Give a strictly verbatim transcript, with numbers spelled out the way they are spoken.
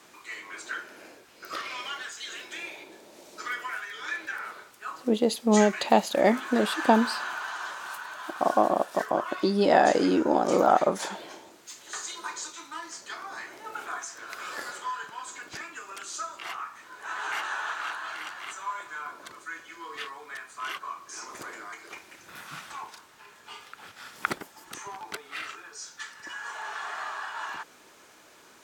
So we just want to test her. There she comes. Oh, yeah, you want love. You seem like such a nice guy. I am a nice guy. I was voted most congenial in a cell block. Sorry, Doc. I'm afraid you owe your old man five bucks. I'm afraid I do. Oh. Probably use this.